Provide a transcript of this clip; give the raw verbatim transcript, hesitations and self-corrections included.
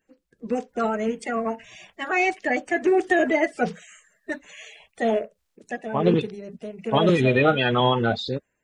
bottone, diciamo, la maestra è caduta adesso. Cioè, è stato Quando mi, veramente divertente, quando mi vedeva mia nonna, se-